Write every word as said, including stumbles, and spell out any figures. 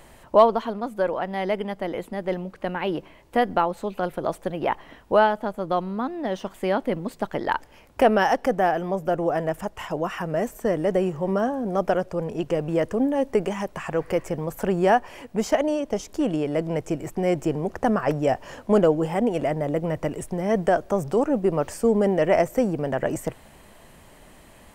وأوضح المصدر أن لجنة الإسناد المجتمعي تتبع السلطة الفلسطينية وتتضمن شخصيات مستقلة. كما أكد المصدر أن فتح وحماس لديهما نظرة إيجابية تجاه التحركات المصرية بشأن تشكيل لجنة الإسناد المجتمعي، منوها إلى أن لجنة الإسناد تصدر بمرسوم رئاسي من الرئيس